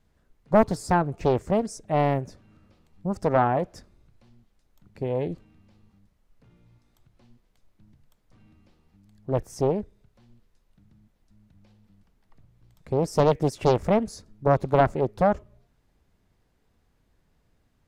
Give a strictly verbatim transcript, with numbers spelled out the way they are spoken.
Go to some keyframes and move to right. Okay. Let's see. Okay, select these keyframes. Go to graph editor.